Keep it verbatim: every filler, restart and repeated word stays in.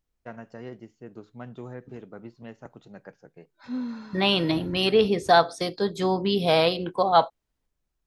जाना चाहिए, जिससे दुश्मन जो है फिर भविष्य में ऐसा कुछ न कर सके। नहीं नहीं, मेरे हिसाब से तो जो भी है इनको आप